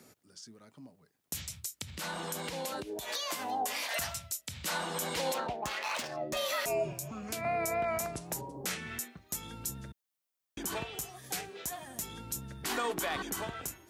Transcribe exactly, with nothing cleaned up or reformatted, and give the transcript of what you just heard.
Let's see what I come up with. No back.